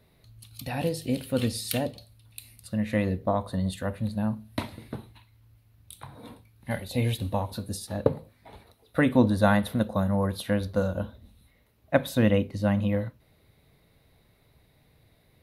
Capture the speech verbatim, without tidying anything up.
that is it for this set. It's going to show you the box and instructions now. Alright, so here's the box of this set. It's pretty cool designs from the Clone Wars. There's the Episode eight design here.